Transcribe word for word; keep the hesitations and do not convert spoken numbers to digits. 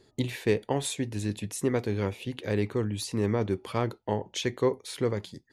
Il fait ensuite des études cinématographiques à l'école du cinéma de Prague en Tchécoslovaquie.